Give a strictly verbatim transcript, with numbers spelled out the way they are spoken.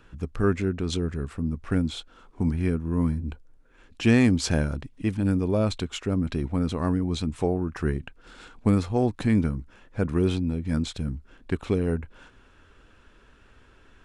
the perjured deserter from the prince whom he had ruined. James had, even in the last extremity, when his army was in full retreat, when his whole kingdom had risen against him, declared,